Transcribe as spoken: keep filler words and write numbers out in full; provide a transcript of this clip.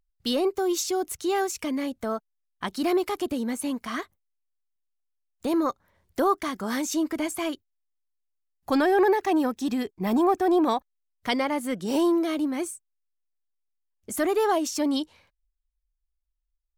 鼻炎と一生付き合うしかないと諦めかけていませんか？でもどうかご安心ください。この世の中に起きる何事にも必ず原因があります。それでは一緒に